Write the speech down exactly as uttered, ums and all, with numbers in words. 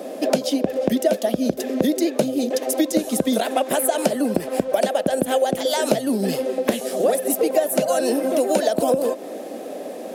It cheap, beat after heat, hitty heat, spitty speed, rapper pasa malume, banaba dansa watala malume. West the speakers on, to Wula Congo.